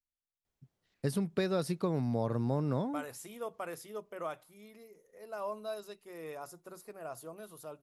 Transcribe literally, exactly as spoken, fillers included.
Es un pedo así como mormón, ¿no? Parecido, parecido, pero aquí eh, la onda es de que hace tres generaciones, o sea,